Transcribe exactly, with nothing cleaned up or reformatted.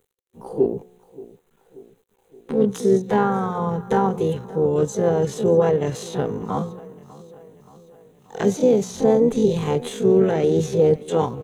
苦。不知道到底活着是为了什么，而且身体还出了一些状